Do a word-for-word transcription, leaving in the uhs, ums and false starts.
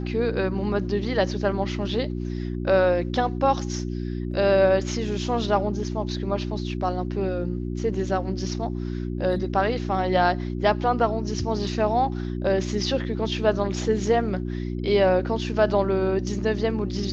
que euh, mon mode de vie il a totalement changé. Euh, qu'importe euh, si je change d'arrondissement, parce que moi je pense que tu parles un peu euh, tu sais, des arrondissements euh, de Paris. Enfin, il y a, y a plein d'arrondissements différents. Euh, c'est sûr que quand tu vas dans le seizième et euh, quand tu vas dans le dix-neuvième ou le dix-huitième,